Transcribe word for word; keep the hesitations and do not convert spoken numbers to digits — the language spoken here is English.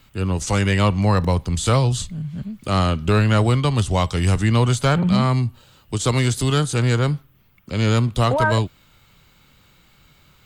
you know, finding out more about themselves mm-hmm. uh, during that window, Miz Walker. Have you noticed that mm-hmm. um, with some of your students? Any of them? Any of them talked well, about?